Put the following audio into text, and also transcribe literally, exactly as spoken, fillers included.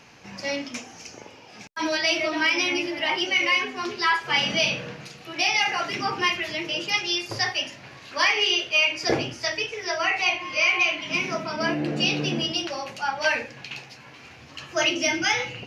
Thank you. Assalamualaikum. My name is Ibrahim and I am from class five A. Today the topic of my presentation is suffix. Why we add suffix? Suffix is a word that we add at the end of a word to change the meaning of a word. For example,